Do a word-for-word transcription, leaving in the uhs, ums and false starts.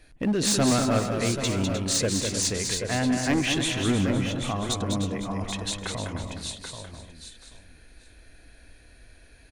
In the summer of eighteen seventy-six, an anxious rumour passed among the artist colonies.